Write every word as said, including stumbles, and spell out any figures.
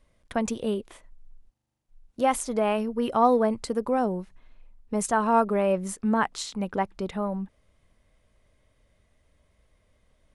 twenty-eighth. Yesterday we all went to the Grove, Mister Hargrave's much neglected home.